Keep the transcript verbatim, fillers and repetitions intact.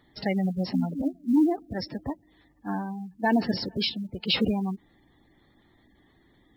ಸ್ಟೈಲನ್ನು ಅಭ್ಯಾಸ ಮಾಡಿದೆ. ಈಗ ಪ್ರಸ್ತುತ ಗಾನ ಸರಸ್ವತಿ ಶ್ರೀಮತಿ ಕಿಶೋರಿ ಅಮ್ಮ